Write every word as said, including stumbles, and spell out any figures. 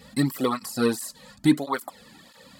influencers, people with